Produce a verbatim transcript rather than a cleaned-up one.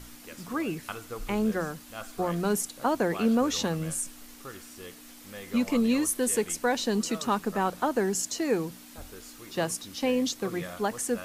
grief, anger, or most other emotions. You can use this expression to talk about others too. Just change the reflexive